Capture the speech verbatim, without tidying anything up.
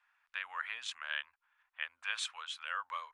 They were his men, and this was their boat.